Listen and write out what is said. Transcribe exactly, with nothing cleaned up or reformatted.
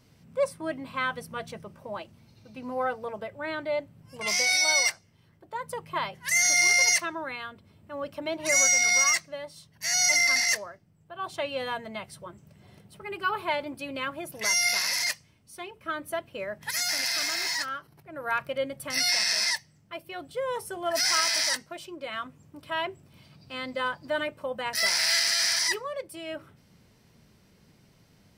This wouldn't have as much of a point. It would be more a little bit rounded, a little bit lower. But that's okay, because we're going to come around, and when we come in here, we're going to rock this and come forward. But I'll show you that on the next one. So we're going to go ahead and do now his left side. Same concept here. We're going to come on the top. We're going to rock it into ten seconds. I feel just a little pop as I'm pushing down, okay? And uh, then I pull back up. You want to do